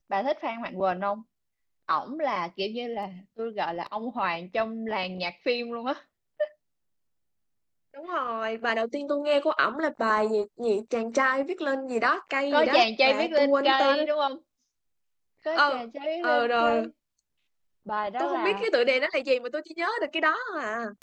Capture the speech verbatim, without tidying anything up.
Bà thích Phan Mạnh Quỳnh không? Ổng là kiểu như là tôi gọi là ông hoàng trong làng nhạc phim luôn á. Đúng rồi, bài đầu tiên tôi nghe của ổng là bài gì, gì chàng trai viết lên gì đó, cây gì Có đó, chàng trai bà viết tôi lên quên tên. cây đúng không? Có Ờ, chàng trai viết ờ lên rồi, cây. Bài đó tôi không biết là cái tựa đề nó là gì mà tôi chỉ nhớ được cái đó à.